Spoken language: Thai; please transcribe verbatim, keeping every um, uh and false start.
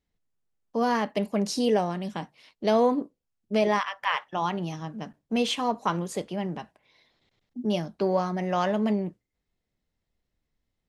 เพราะว่าเป็นคนขี้ร้อนเนี่ยค่ะแล้วเวลาอากาศร้อนอย่างเงี้ยค่ะแบบไม่ชอบความรู้สึกที่มันแบบเหนียวตัวมันร้อนแล้วมัน